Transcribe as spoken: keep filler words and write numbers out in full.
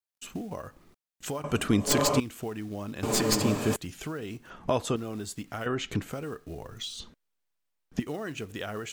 War fought between sixteen forty-one and sixteen fifty-three, also known as the Irish Confederate Wars. The origin of the Irish